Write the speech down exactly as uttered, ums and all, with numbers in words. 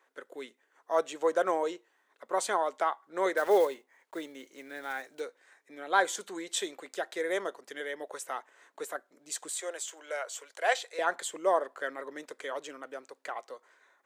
per cui oggi voi da noi, la prossima volta noi da voi, quindi in una, in una live su Twitch in cui chiacchiereremo e continueremo questa, questa discussione sul, sul trash e anche sull'horror, che è un argomento che oggi non abbiamo toccato.